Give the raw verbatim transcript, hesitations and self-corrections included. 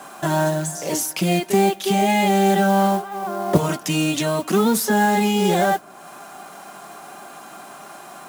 Es que te quiero, por ti yo cruzaría